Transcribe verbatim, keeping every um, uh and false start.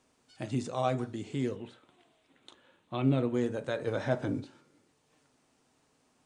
and his eye would be healed. I'm not aware that that ever happened.